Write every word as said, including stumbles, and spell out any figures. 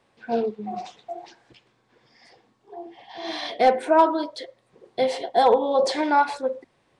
It probably t if it will turn off like